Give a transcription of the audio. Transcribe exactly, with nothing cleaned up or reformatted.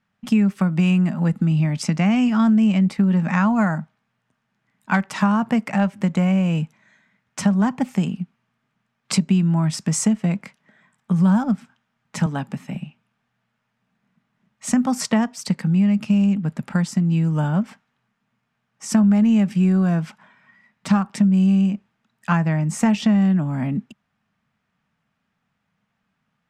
Thank you for being with me here today on the Intuitive Hour. Our topic of the day, telepathy. To be more specific, love telepathy. Simple steps to communicate with the person you love. So many of you have talked to me either in session or in